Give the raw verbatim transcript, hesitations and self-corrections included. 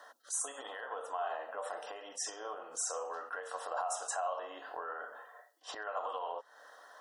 sleeping here with my girlfriend Katie too, and so we're grateful for the hospitality. We're here on a little